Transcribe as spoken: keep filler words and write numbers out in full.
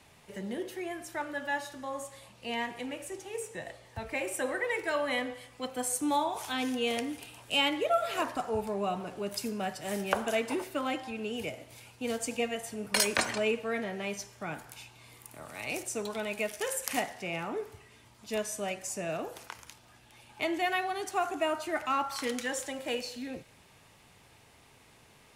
the nutrients from the vegetables, and it makes it taste good. Okay, so we're gonna go in with the small onion, and you don't have to overwhelm it with too much onion, but I do feel like you need it, you know, to give it some great flavor and a nice crunch. All right, so we're gonna get this cut down just like so. And then I want to talk about your option just in case you